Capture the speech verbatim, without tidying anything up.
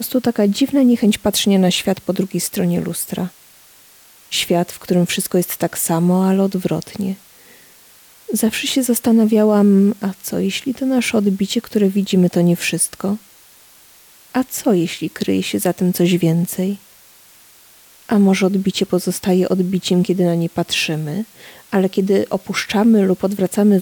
prostu taka dziwna niechęć patrzenia na świat po drugiej stronie lustra. Świat, w którym wszystko jest tak samo, ale odwrotnie. Zawsze się zastanawiałam, a co jeśli to nasze odbicie, które widzimy, to nie wszystko? A co jeśli kryje się za tym coś więcej? A może odbicie pozostaje odbiciem, kiedy na nie patrzymy, ale kiedy opuszczamy lub odwracamy